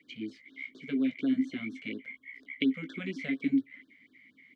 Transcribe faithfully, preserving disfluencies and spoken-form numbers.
to the wetland soundscape. April twenty-second,